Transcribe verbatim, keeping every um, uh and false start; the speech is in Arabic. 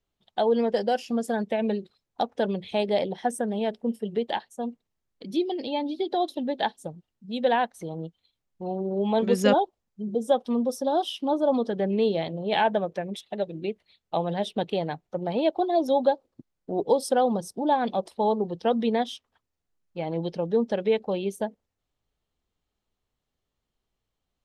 او اللي ما تقدرش مثلا تعمل اكتر من حاجة، اللي حاسة ان هي تكون في البيت احسن، دي من يعني دي تقعد في البيت احسن، دي بالعكس يعني. وما بالظبط. نبصلهاش بالظبط، ما نبصلهاش نظرة متدنية ان هي قاعدة ما بتعملش حاجة في البيت او ملهاش مكانة. طب ما هي كونها زوجة وأسرة ومسؤولة عن أطفال وبتربي نشء، يعني وبتربيهم تربية كويسة.